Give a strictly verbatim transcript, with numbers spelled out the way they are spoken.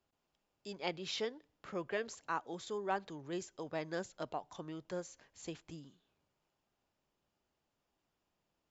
In addition programmes are also run to raise awareness about commuters safety